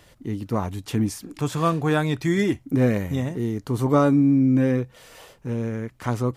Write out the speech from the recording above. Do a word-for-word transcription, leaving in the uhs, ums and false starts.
얘기도 아주 재밌습니다. 도서관 고양이 듀이. 네, 예. 이 도서관에 에, 가서